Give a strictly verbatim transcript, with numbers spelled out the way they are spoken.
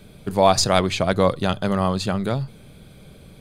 advice that I wish I got young, when I was younger.